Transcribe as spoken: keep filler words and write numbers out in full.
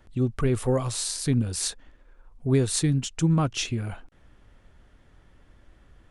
you pray for us sinners. We have sinned too much here.